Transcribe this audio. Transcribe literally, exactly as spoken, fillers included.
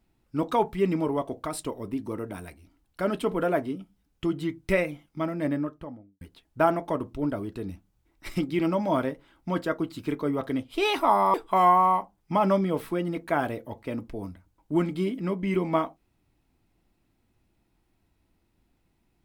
Nokawo pieni morwako kasto odhi godo dalagi. Kanochopo dalagi, to ji te manonene notomo ng'wech, dhano kod punda wetene. Gino nomore mochako chikre koywak ni hi ho ho. Ma nomiyo fweny ni kare ok en punda. Wuon gi nobiro ma